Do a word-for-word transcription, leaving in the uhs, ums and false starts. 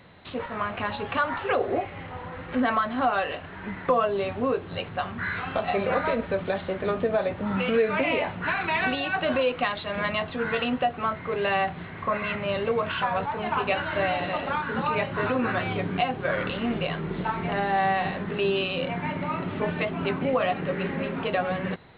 Det som man kanske kan tro när man hör Bollywood liksom. Fast det låter inte så flashigt, det låter väldigt brudé. Lite det kanske, men jag tror väl inte att man skulle komma in i en loge som var sunkigaste, sunkigaste rummet typ ever i Indien. Eh, bli, få fett i håret och bli sminkad av en